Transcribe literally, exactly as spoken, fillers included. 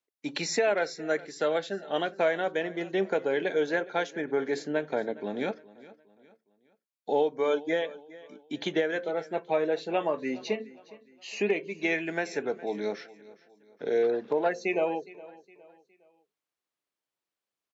İkisi arasındaki savaşın ana kaynağı benim bildiğim kadarıyla özel Kaşmir bölgesinden kaynaklanıyor. O bölge iki devlet arasında paylaşılamadığı için sürekli gerilime sebep oluyor. Dolayısıyla o